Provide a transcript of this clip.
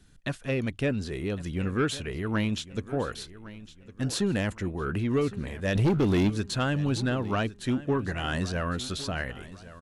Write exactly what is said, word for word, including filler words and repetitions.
F A Mackenzie of the university arranged the course, and soon afterward he wrote me that he believed the time was now ripe to organize our society.